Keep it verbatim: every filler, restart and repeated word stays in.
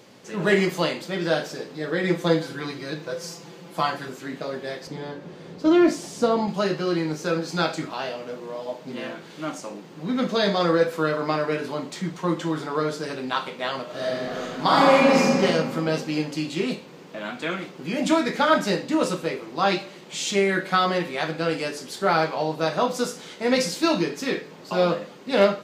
Radiant Flames, maybe that's it. Yeah, Radiant Flames is really good. That's fine for the three color decks, you know. So there is some playability in the set. I'm just not too high on it overall, you know. Yeah, not so. We've been playing Mono Red forever. Mono Red has won two Pro Tours in a row, so they had to knock it down a peg. My name is Deb from S B M T G. And I'm Tony. If you enjoyed the content, do us a favor. Like, share, comment. If you haven't done it yet, subscribe. All of that helps us, and it makes us feel good, too. So, you know.